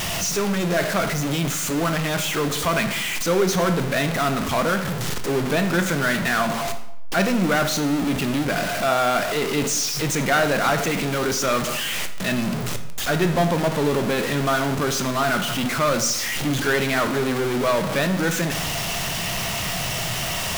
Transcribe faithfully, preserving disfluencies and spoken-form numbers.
Still made that cut because he gained four and a half strokes putting. It's always hard to bank on the putter, but with Ben Griffin right now, I think you absolutely can do that. Uh, it, it's it's a guy that I've taken notice of, and I did bump him up a little bit in my own personal lineups because he was grading out really, really well. Ben Griffin